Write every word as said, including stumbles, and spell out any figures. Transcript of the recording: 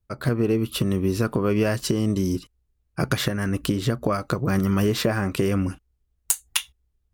Bakabira ebicu nibiija kuba byakyendeire akashana nikiija kwaka bwanyima y'eshaaha nk'emwe.